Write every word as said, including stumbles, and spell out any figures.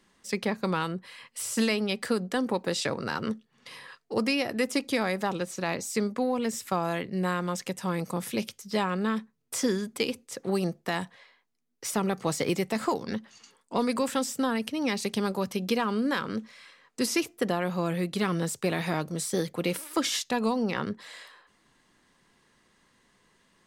så kanske man slänger kudden på personen. Och det, det tycker jag är väldigt sådär symboliskt för när man ska ta en konflikt, gärna tidigt och inte samla på sig irritation. Om vi går från snarkningar så kan man gå till grannen. Du sitter där och hör hur grannen spelar hög musik och det är första gången.